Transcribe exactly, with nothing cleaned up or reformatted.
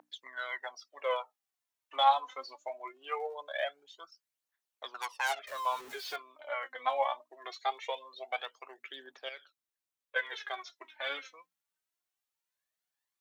Ist ein ganz guter Plan für so Formulierungen und Ähnliches. Also das sollte ich mir mal ein bisschen äh, genauer angucken. Das kann schon so bei der Produktivität, denke ich, ganz gut helfen.